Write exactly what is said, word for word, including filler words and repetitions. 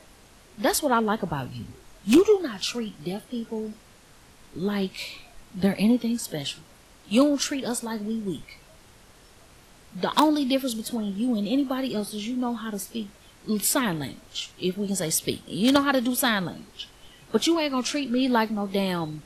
That's what I like about you. You do not treat deaf people like they're anything special. You don't treat us like we weak. The only difference between you and anybody else is you know how to speak sign language. If we can say speak. You know how to do sign language. But you ain't gonna treat me like no damn